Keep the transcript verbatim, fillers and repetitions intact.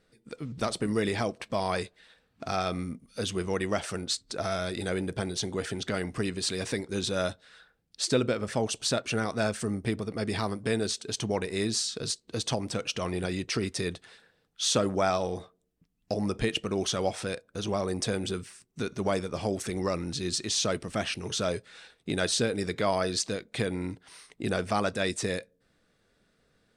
that's been really helped by, um, as we've already referenced, uh, you know, Independence and Griffins going previously. I think there's a still a bit of a false perception out there from people that maybe haven't been as as to what it is. As as Tom touched on, you know, you're treated so well on the pitch, but also off it as well, in terms of the, the way that the whole thing runs is is so professional. So, you know, certainly the guys that can, you know, validate it